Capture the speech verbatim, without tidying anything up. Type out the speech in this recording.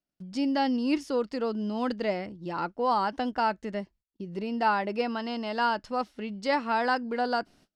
ಫ್ರಿಜ್ಜಿಂದ ನೀರ್ ಸೋರ್ತಿರೋದ್ ನೋಡ್ದ್ರೆ ಯಾಕೋ ಆತಂಕ ಆಗ್ತಿದೆ. ಇದ್ರಿಂದ ಅಡ್ಗೆ ಮನೆ ನೆಲ ಅಥ್ವಾ ಫ್ರಿಜ್ಜೇ ಹಾಳಾಗ್ಬಿಡಲ್ಲ.